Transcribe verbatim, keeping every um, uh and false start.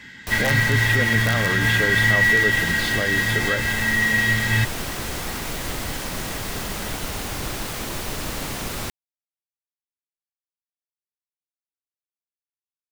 One picture in the gallery shows how diligent slaves erect